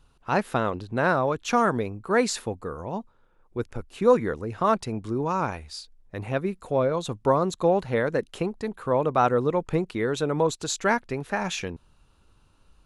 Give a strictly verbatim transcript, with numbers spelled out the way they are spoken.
I found now a charming, graceful girl with peculiarly haunting blue eyes and heavy coils of bronze gold hair that kinked and curled about her little pink ears in a most distracting fashion.